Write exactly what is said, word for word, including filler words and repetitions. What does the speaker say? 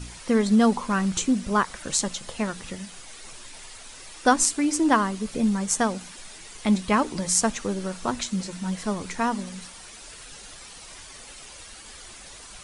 There is no crime too black for such a character. Thus reasoned I within myself, and doubtless such were the reflections of my fellow travelers.